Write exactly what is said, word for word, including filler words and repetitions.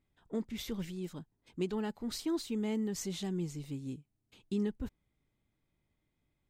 ont pu survivre, mais dont la conscience humaine ne s'est jamais éveillée. Ils ne peuvent